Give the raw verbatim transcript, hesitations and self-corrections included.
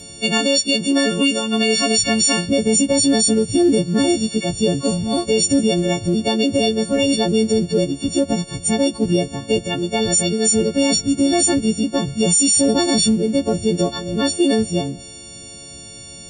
Cada vez que encima el ruido no me deja descansar, necesitas una solución de una edificación como estudian gratuitamente el mejor aislamiento en tu edificio para fachada y cubierta. Te tramitan las ayudas europeas y te las anticipan, y así solo pagas un veinte por ciento, además financian.